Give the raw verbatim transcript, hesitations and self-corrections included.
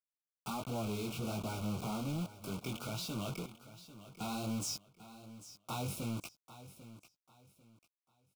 At what age would I buy an Opana? Good question, look. And I think, I think, I think